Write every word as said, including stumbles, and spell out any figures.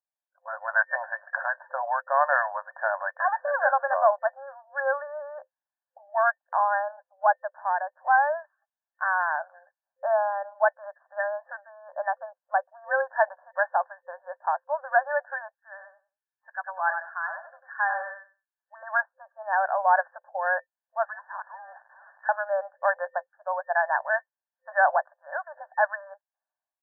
Were, were there things that you could still work on, or was it kind of like... I would say a little bit of both. Like, we really worked on what the product was, um, and what the experience would be, and I think, like, we really tried to keep ourselves as busy as possible. The regulatory experience took up a lot of time because we were seeking out a lot of support, what resources, government, or just, like, people within our network, figure out what to do, because every